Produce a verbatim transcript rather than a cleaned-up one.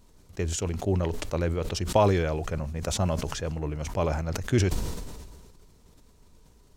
Tietysti olin kuunnellut tätä levyä tosi paljon ja lukenut niitä sanotuksia. Mulla oli myös paljon häneltä kysytty.